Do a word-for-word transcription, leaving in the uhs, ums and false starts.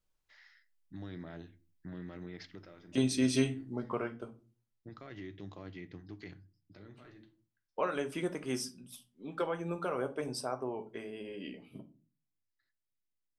Muy mal, muy mal, muy explotados en Sí, sí, Twitter. sí, muy correcto. Un caballito, un caballito. ¿Tú qué? Dame un caballito. Órale, fíjate que es- un caballo nunca lo había pensado. eh,